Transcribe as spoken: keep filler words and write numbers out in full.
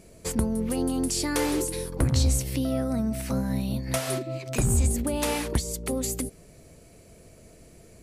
No ringing chimes, we're just feeling fine. This is where we're supposed to be.